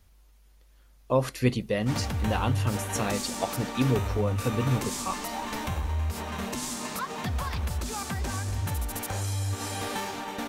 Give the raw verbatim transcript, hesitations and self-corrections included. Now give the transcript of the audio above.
Oft wird die Band in der Anfangszeit auch mit Emo-Core in Verbindung gebracht.